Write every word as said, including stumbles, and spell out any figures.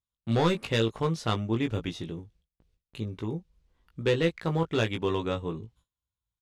মই খেলখন চাম বুলি ভাবিছিলোঁ, কিন্তু বেলেগ কামত লাগিব লগা হ'ল।